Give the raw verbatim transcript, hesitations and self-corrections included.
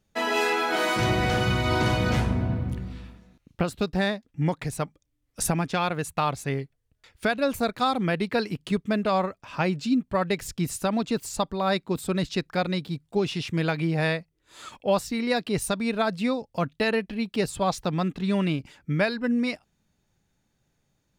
प्रस्तुत है मुख्य सब, समाचार विस्तार से। फेडरल सरकार मेडिकल इक्विपमेंट और हाइजीन प्रोडक्ट्स की समुचित सप्लाई को सुनिश्चित करने की कोशिश में लगी है। ऑस्ट्रेलिया के सभी राज्यों और टेरिटरी के स्वास्थ्य मंत्रियों ने मेलबर्न में